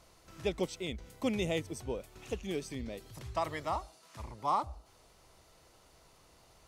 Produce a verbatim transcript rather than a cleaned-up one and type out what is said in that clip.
ديال كوتش ان كل نهايه اسبوع حتى اثنين وعشرين ماي في الدار البيضاء الرباط.